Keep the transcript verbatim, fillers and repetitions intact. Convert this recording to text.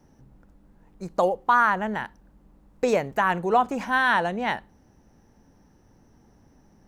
อีโต๊ะป้านั่นน่ะเปลี่ยนจานกูรอบที่ห้าแล้วเนี่ย